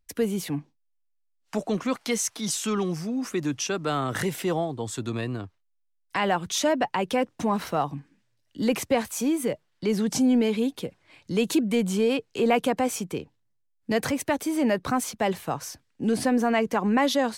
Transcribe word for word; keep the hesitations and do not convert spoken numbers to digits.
exposition. Pour conclure, qu'est-ce qui, selon vous, fait de Chubb un référent dans ce domaine ? Alors, Chubb a quatre points forts. L'expertise, les outils numériques, l'équipe dédiée et la capacité. Notre expertise est notre principale force. Nous sommes un acteur majeur